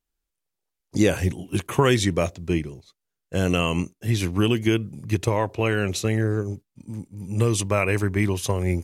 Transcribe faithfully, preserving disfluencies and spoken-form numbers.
yeah, he's crazy about the Beatles. And um, he's a really good guitar player and singer, knows about every Beatles song he can